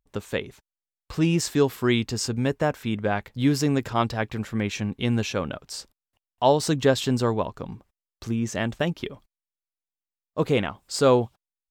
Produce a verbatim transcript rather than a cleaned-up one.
the faith. Please feel free to submit that feedback using the contact information in the show notes. All suggestions are welcome. Please and thank you. Okay now, so